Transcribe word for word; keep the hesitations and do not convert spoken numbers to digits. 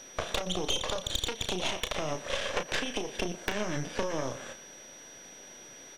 jungle plus sixty hectares of previously barren soil.